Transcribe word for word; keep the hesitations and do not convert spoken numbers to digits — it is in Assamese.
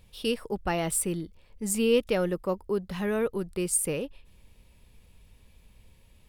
শেষ উপায় আছিল, যিয়ে তেওঁলোকক উদ্ধাৰৰ উদ্দেশ্যে